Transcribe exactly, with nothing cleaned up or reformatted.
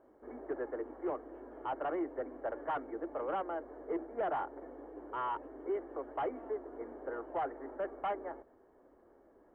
servicio de televisión, a través del intercambio de programas, enviará a estos países, entre los cuales está España,